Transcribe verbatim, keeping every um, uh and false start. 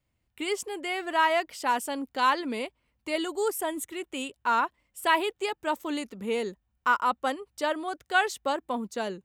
कृष्णदेवरायक शासनकाल मे तेलुगु संस्कृति आ साहित्य प्रफुल्लित भेल आ अपन चरमोत्कर्ष पर पहुँचल।